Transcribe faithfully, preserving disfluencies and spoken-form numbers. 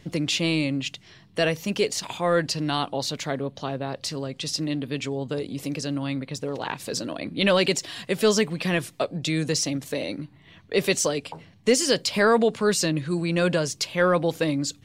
something changed, that I think it's hard to not also try to apply that to like just an individual that you think is annoying because their laugh is annoying. You know, like it's it feels like we kind of do the same thing. If it's like, this is a terrible person who we know does terrible things